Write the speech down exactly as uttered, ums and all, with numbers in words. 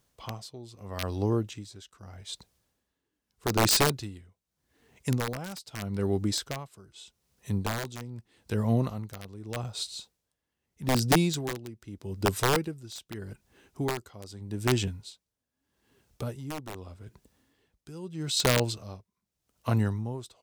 apostles of our Lord Jesus Christ. For they said to you, in the last time there will be scoffers, indulging their own ungodly lusts. It is these worldly people, devoid of the Spirit, who are causing divisions. But you, beloved, build yourselves up on your most